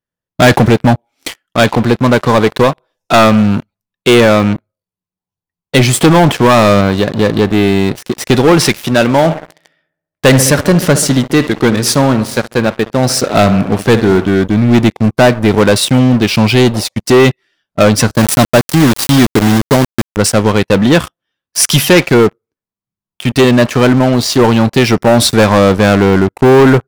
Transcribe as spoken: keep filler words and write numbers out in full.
Ouais, complètement. Ouais, complètement d'accord avec toi. Euh, et, euh, et justement, tu vois, il y a, y a, y a des. Ce qui est, ce qui est drôle, c'est que finalement, tu as une certaine facilité te connaissant, une certaine appétence euh, au fait de, de, de nouer des contacts, des relations, d'échanger, discuter, euh, une certaine sympathie aussi communicante que tu vas savoir établir. Ce qui fait que tu t'es naturellement aussi orienté, je pense, vers, vers le, le call,